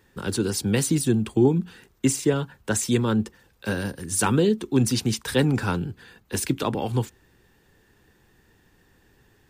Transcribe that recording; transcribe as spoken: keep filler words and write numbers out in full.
Also das Messi-Syndrom ist ja, dass jemand äh, sammelt und sich nicht trennen kann. Es gibt aber auch noch